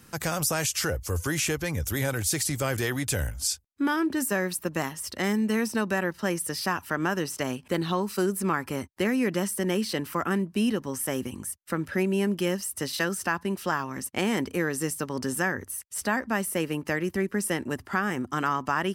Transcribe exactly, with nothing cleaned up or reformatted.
dot com slash trip for free shipping and three sixty-five day returns. Mom deserves the best, and there's no better place to shop for Mother's Day than Whole Foods Market. They're your destination for unbeatable savings, from premium gifts to show-stopping flowers and irresistible desserts. Start by saving thirty-three percent with Prime on all body